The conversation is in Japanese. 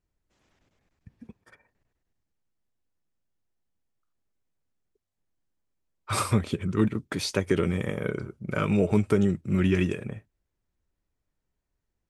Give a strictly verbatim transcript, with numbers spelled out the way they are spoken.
いや、努力したけどね、なもう本当に無理やりだよね。